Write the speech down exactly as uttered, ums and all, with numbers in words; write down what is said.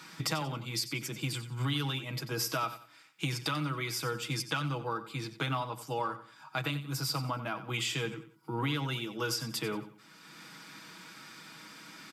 You tell when he speaks that he's really into this stuff. He's done the research. He's done the work. He's been on the floor. I think this is someone that we should really listen to.